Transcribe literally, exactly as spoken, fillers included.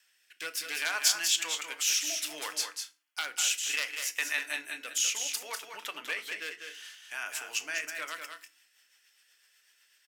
dat de raadsnestor het slotwoord uitspreekt. En, en, en, en dat slotwoord dat moet dan een beetje de, ja, volgens mij het karakter